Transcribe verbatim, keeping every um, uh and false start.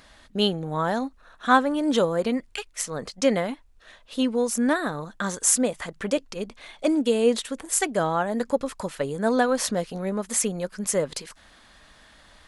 Meanwhile, having enjoyed an excellent dinner, he was now, as Smith had predicted, engaged with a cigar and a cup of coffee in the lower smoking room of the senior Conservative.